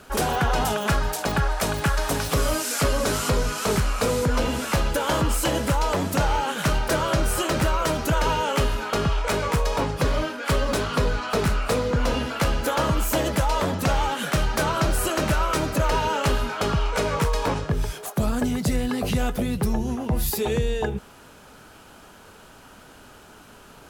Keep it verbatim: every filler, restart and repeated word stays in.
Приду всем.